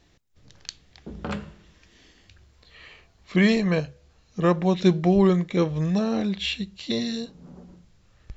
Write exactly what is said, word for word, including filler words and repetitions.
время работы боулинга в нальчике